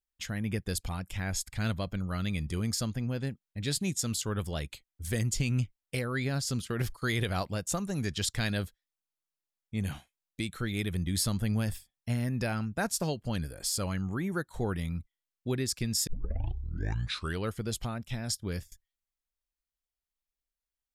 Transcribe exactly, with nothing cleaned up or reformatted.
trying to get this podcast kind of up and running and doing something with it. I just need some sort of like venting area, some sort of creative outlet, something to just kind of, you know, be creative and do something with. And um, that's the whole point of this. So I'm re-recording what is considered a trailer for this podcast with